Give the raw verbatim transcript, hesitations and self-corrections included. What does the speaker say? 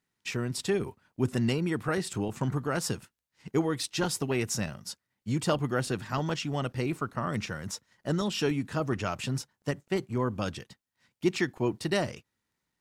Insurance too, with the Name Your Price tool from Progressive. It works just the way it sounds. You tell Progressive how much you want to pay for car insurance, and they'll show you coverage options that fit your budget. Get your quote today